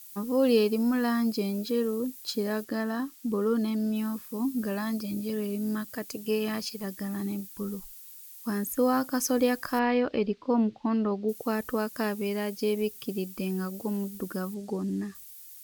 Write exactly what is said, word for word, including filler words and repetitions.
Manvuuli erimu langi enjeru, kiragala, bbulu n'emmyufu nga langi enjeru eri mu makkati g'eya kiragala ne bbulu. Wansi w'akasolya kaayo eriko omukondo ogukwatwako abeera agyebikkiridde nga gwo muddugavu gwonna.